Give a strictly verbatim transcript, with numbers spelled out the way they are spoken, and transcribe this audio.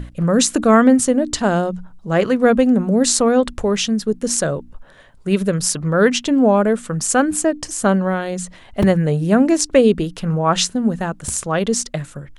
Immerse the garments in a tub, lightly rubbing the more soiled portions with the soap. Leave them submerged in water from sunset to sunrise, and then the youngest baby can wash them without the slightest effort.